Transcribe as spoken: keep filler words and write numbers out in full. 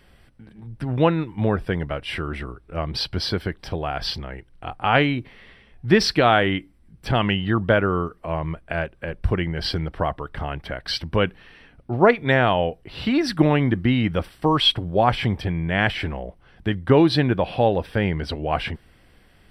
one more thing about Scherzer, um, specific to last night. I, this guy, Tommy, you're better um, at, at putting this in the proper context. But right now, he's going to be the first Washington National that goes into the Hall of Fame as a Washington